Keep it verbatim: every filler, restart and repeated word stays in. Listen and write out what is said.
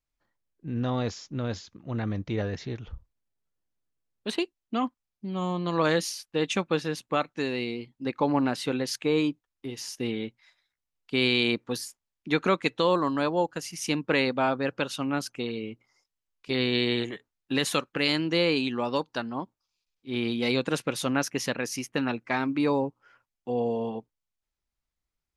No es, no es una mentira decirlo. Pues sí, no, no, no lo es. De hecho, pues es parte de, de cómo nació el skate, este, que pues yo creo que todo lo nuevo casi siempre va a haber personas que, que les sorprende y lo adoptan, ¿no? Y, y hay otras personas que se resisten al cambio o